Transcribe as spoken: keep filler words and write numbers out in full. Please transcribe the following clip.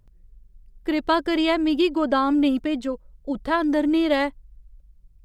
कृपा करियै मिगी गोदाम नेईं भेजो। उत्थै अंदर न्हेरा ऐ।